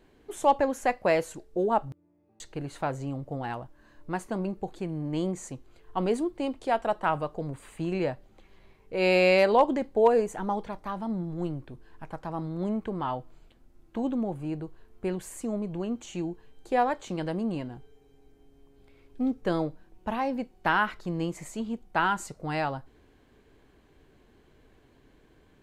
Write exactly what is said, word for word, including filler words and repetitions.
Não só pelo sequestro ou abuso que eles faziam com ela, mas também porque Nancy, ao mesmo tempo que a tratava como filha, é, logo depois a maltratava muito, a tratava muito mal, tudo movido pelo ciúme doentio que ela tinha da menina. Então, para evitar que Nancy se irritasse com ela,